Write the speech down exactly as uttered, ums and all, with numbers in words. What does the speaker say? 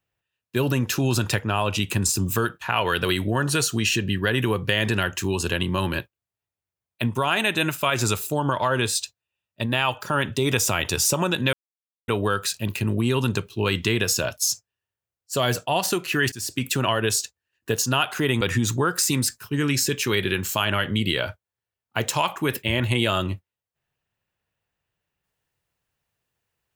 Building tools and technology can subvert power, though he warns us we should be ready to abandon our tools at any moment. And Brian identifies as a former artist and now current data scientist, someone that knows how data works and can wield and deploy data sets. So I was also curious to speak to an artist that's not creating, but whose work seems clearly situated in fine art media. I talked with Anne Hae-young.